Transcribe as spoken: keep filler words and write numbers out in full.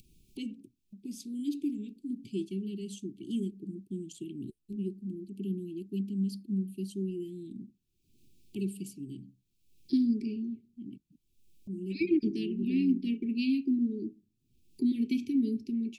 Pues, pues uno esperaba como que ella hablara de su vida, cómo conoció al novio, como otro, pero no, ella cuenta más cómo fue su vida profesional. Ok. Lo voy a anotar, lo voy a anotar porque ella como, como artista me gusta mucho.